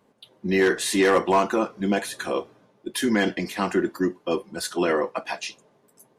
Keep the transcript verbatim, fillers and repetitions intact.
Near Sierra Blanca, New Mexico, the two men encountered a group of Mescalero Apache.